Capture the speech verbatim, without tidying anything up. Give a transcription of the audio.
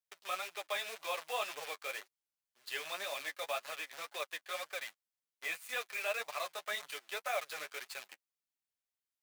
ମାନଙ୍କ ପାଇଁ ମୁଁ ଗର୍ବ ଅନୁଭବ କରେ ଯେଉଁମାନେ ଅନେକ ବାଧା ବିଘ୍ନକୁ ଅତିକ୍ରମ କରି ଏସୀୟ କ୍ରୀଡ଼ାରେ ଭାରତ ପାଇଁ ଯୋଗ୍ୟତା ଅର୍ଜନ କରିଛନ୍ତି।